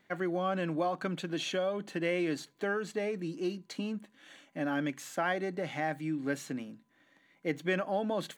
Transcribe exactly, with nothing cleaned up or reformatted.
Everyone, and welcome to the show. Today is Thursday the eighteenth, and I'm excited to have you listening. It's been almost